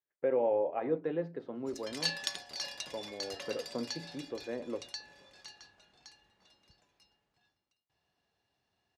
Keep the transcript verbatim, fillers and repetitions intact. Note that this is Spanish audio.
Pero hay hoteles que son muy buenos, como pero son chiquitos, ¿eh? Los